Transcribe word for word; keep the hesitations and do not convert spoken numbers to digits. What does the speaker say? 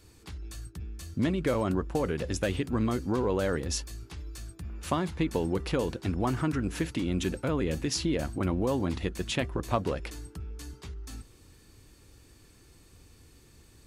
Many go unreported as they hit remote rural areas. Five people were killed and one hundred fifty injured earlier this year when a whirlwind hit the Czech Republic.